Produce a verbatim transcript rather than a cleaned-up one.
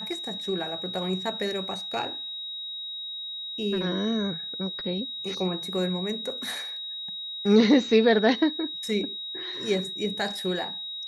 que está chula, la protagoniza Pedro Pascal y, Ah, ok. y como el chico del momento. Sí, ¿verdad? Sí, y, es- y está chula.